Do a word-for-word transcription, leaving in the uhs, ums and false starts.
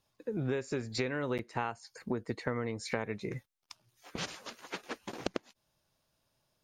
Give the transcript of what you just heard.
This is generally tasked with determining strategy.